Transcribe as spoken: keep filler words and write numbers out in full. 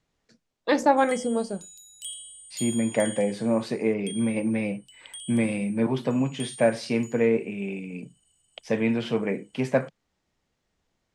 Está buenísimo eso. Sí, me encanta eso, no sé, eh, me, me, me, me gusta mucho estar siempre eh, sabiendo sobre qué está